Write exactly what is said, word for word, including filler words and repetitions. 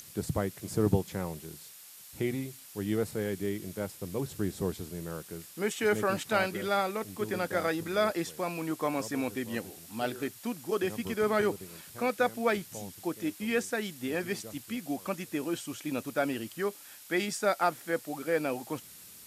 despite considerable challenges. Haiti, where U S A I D invests the most resources in the Americas. Monsieur Feinstein dit là, l'autre côté dans Caraïbes là, espoir moun yo commence monter bien haut, malgré tout gros défi qui devant yo. Quant à pour Haïti, côté U S A I D investi pi gros quantité ressources li dans toute Amérique yo, pays ça a fait progrès dans reconstruction